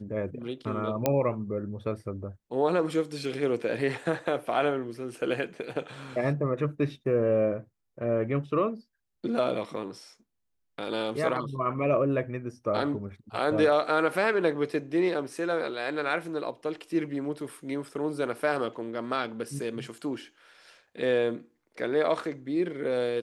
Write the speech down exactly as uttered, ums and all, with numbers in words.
جامد. بريكنج انا باد. مغرم بالمسلسل ده. هو انا ما شفتش غيره تقريبا في عالم المسلسلات. يعني انت ما شفتش جيم اوف ثرونز؟ لا لا خالص. انا يا بصراحه عم عمال اقول لك نيد ستارك عن... ومش نيد عندي ستارك. انا فاهم انك بتديني امثله، لان انا عارف ان الابطال كتير بيموتوا في جيم اوف ثرونز، انا فاهمك ومجمعك بس ما شفتوش. آم، كان ليا اخ كبير، آه،